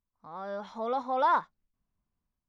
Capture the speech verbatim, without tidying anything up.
唉，好啦好啦。